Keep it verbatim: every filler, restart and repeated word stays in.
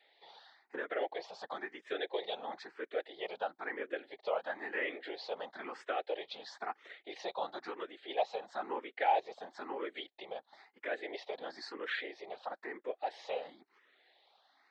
Ed avremo questa seconda edizione con gli annunci effettuati ieri dal premier del Victoria Daniel Andrews, mentre lo Stato registra il secondo giorno di fila senza nuovi casi, senza nuove vittime. I casi misteriosi sono scesi nel frattempo a sei.